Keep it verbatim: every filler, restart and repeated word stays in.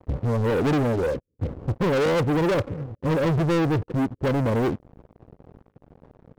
What do you want to do? Where else are we going to go? And, and to be able to keep getting money